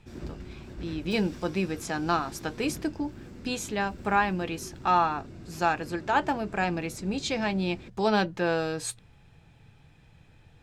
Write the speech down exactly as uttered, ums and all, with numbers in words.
І він подивиться на статистику після праймеріс, а за результатами праймеріс в Мічигані понад